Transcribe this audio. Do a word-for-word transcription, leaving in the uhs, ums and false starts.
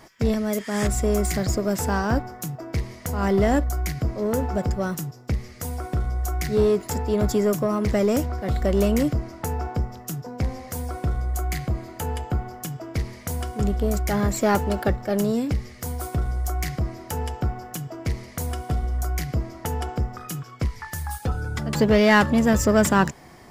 ये हमारे पास है सरसों का साग, पालक और बथुआ। ये तीनों चीज़ों को हम पहले कट कर लेंगे। देखिए इस तरह से आपने कट करनी है। सबसे पहले आपने सरसों का साग